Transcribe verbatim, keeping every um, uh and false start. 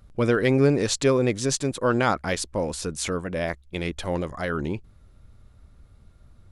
"Whether England is still in existence or not, I suppose," said Servadac in a tone of irony.